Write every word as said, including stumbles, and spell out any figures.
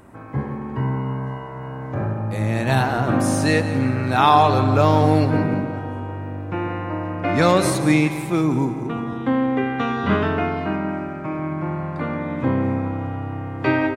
And I'm sitting all alone, your sweet fool.